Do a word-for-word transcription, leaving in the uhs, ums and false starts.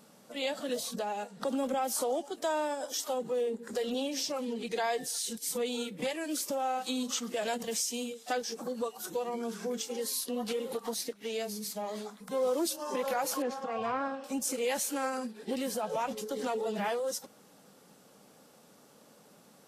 Приехали сюда поднабраться опыта, чтобы в дальнейшем играть свои первенства и чемпионат России. Также кубок скоро у нас будет через недельку после приезда сразу. Беларусь прекрасная страна, интересно. Были в зоопарке, тут нам понравилось.